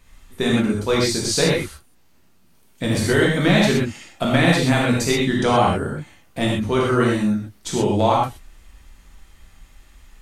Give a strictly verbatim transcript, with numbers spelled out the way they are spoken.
them into the place that's safe. And it's very, imagine, imagine having to take your daughter and put her in to a locked